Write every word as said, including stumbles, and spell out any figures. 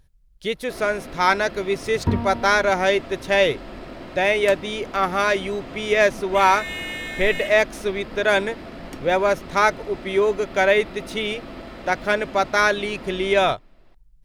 किछु संस्थानक विशिष्ट पता रहैत छै, तेँ यदि अहाँ यूपीएस वा फेडएक्स वितरण व्यवस्थाक उपयोग करैत छी तखन पता लीख लिअ।